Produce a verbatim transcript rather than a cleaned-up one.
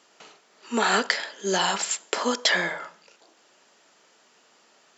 Mark loves Potter.